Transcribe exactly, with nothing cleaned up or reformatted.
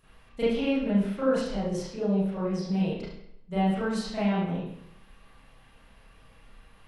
The caveman first had this feeling for his mate, then for his family.